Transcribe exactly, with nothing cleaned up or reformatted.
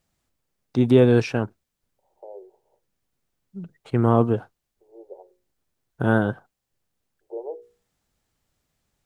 Didier Deschamps. Hayır. Kim abi? Zidane. He. Demek